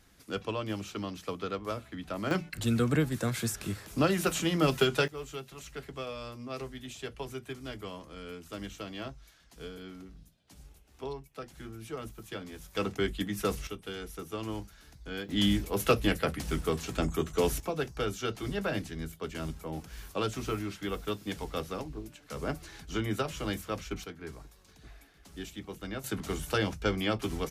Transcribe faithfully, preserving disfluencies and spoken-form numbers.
Polonią Szymon Schlauderbach. Witamy. Dzień dobry, witam wszystkich. No i zacznijmy od tego, że troszkę chyba narobiliście pozytywnego y, zamieszania. Y, bo tak wziąłem specjalnie skarpy kibica sprzed sezonu y, i ostatni akapit tylko czytam krótko. Spadek P S G tu nie będzie niespodzianką, ale Czuczel już wielokrotnie pokazał, było ciekawe, że nie zawsze najsłabszy przegrywa. Jeśli poznaniacy wykorzystają w pełni atut własnego